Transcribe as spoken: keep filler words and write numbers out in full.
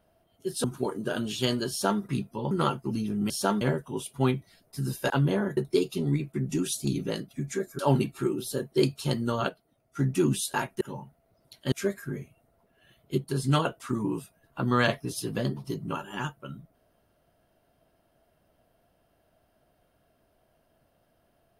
It's important to understand that some people do not believe in miracles. Some miracles point to the fact America, that they can reproduce the event through trickery. It only proves that they cannot produce tactical and trickery. It does not prove a miraculous event did not happen.